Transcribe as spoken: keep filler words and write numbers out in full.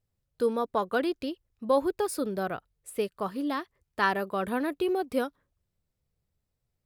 ତୁମ ପଗଡ଼ିଟି ବହୁତ ସୁନ୍ଦର, ସେ କହିଲା, ତାର ଗଢ଼ଣଟି ମଧ୍ୟ ।